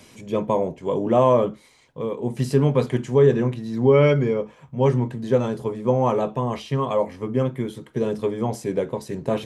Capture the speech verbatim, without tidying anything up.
tu deviens parent, tu vois. Ou là, euh, euh, officiellement, parce que tu vois, il y a des gens qui disent, ouais, mais euh, moi, je m'occupe déjà d'un être vivant, un lapin, un chien. Alors, je veux bien que s'occuper d'un être vivant, c'est d'accord, c'est une tâche